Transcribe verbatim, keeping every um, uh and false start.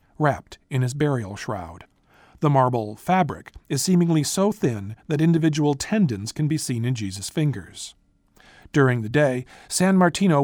wrapped in his burial shroud. The marble fabric is seemingly so thin that individual tendons can be seen in Jesus' fingers. During the day, San Martino